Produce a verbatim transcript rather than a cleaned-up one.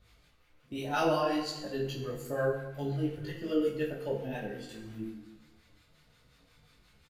The Allies tended to refer only particularly difficult matters to Newton.